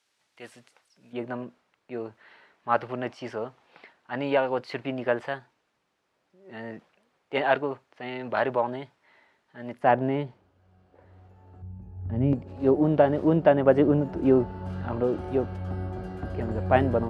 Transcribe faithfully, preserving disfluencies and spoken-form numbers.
त्यस एकदम यो महत्त्वपूर्ण चिज हो। अनि यहाँको छुर्पी निकाल्छ। त्यहाँ अर्को चाहिँ भारी बाउने अनि चार्ने अनि यो उन ताने उन तानेपछि उन यो हाम्रो यो के भन्छ पाइन बनाउने।